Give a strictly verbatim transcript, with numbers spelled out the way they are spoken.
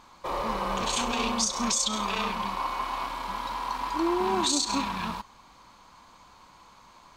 The flames will surround you.